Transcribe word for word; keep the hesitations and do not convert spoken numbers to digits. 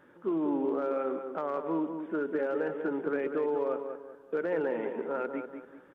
Cu uh, a avut de ales între două părere, adică